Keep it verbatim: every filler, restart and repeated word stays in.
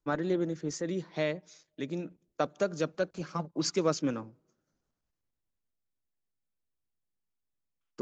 हमारे लिए बेनिफिशियरी है, लेकिन तब तक जब तक कि हम उसके बस में ना हो।